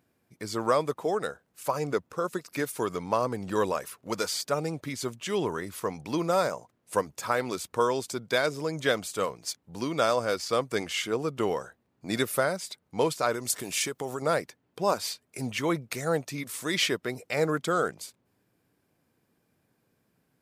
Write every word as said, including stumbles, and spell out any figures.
is around the corner. Find the perfect gift for the mom in your life with a stunning piece of jewelry from Blue Nile. From timeless pearls to dazzling gemstones, Blue Nile has something she'll adore. Need it fast? Most items can ship overnight. Plus, enjoy guaranteed free shipping and returns.